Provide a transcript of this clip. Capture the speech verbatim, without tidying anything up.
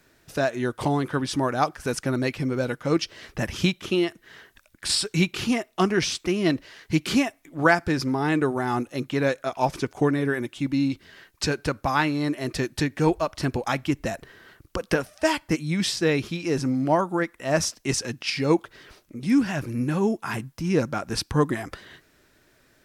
that you're calling Kirby Smart out because that's going to make him a better coach, that he can't he can't understand, he can't wrap his mind around and get an offensive coordinator and a Q B to, to buy in and to, to go up tempo. I get that. But the fact that you say he is Margaret-esque is a joke. You have no idea about this program.